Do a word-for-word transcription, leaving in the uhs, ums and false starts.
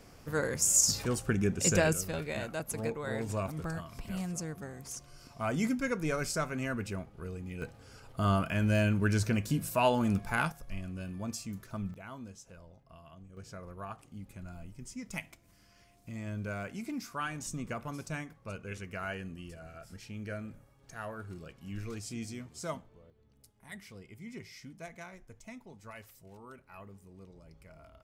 Reversed. Feels pretty good to say. It does feel good. Yeah. That's a Roll, good word. Rolls off the tongue. Pans yeah. reversed. Uh, you can pick up the other stuff in here, but you don't really need it. Um, and then we're just going to keep following the path. And then once you come down this hill uh, on the other side of the rock, you can uh, you can see a tank. And uh, you can try and sneak up on the tank, but there's a guy in the uh, machine gun tower who like usually sees you. So actually, if you just shoot that guy, the tank will drive forward out of the little like uh,